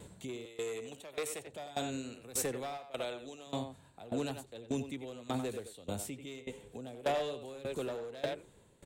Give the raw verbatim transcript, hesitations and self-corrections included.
que muchas veces están reservadas para algunos, algunas, algún tipo más de personas. Así que un agrado de poder colaborar